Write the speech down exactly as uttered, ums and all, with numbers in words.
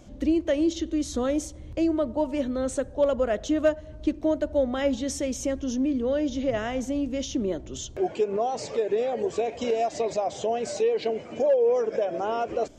trinta instituições em uma governança colaborativa que conta com mais de seiscentos milhões de reais em investimentos. O que nós queremos é que essas ações sejam coordenadas.